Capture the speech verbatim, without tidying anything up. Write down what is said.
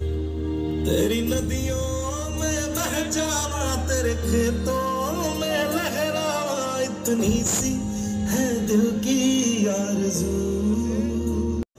तेरी नदियों में बह जावा, तेरे खेतों में लहरावा, इतनी सी है दिल की आरज़ू।